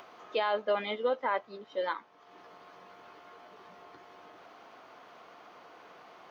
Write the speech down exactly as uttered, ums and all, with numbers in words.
که از دانشگاه تعطیل شدم.